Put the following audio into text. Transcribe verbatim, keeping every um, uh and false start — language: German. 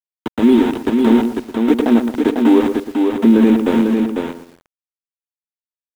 Familie, Familie, mit einer Kultur in den